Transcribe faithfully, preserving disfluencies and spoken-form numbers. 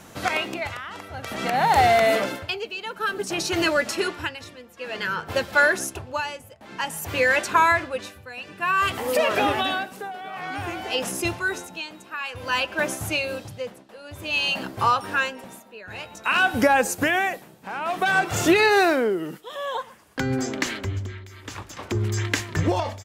Frank, your ass looks good. In the veto competition, there were two punishments given out. The first was a Spiritard, which Frank got. A super skin tight lycra suit that's oozing all kinds of spirit. I've got spirit. How about you? Whoa!